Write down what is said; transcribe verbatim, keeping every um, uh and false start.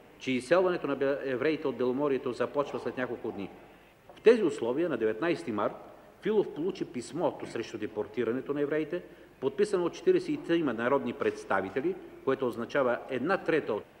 че изселването на евреите от Беломорието започва след няколко дни. В тези условия на деветнайсети март Филов получи писмото срещу депортирането на евреите, подписано от четирийсет и трима народни представители, което означава една трета от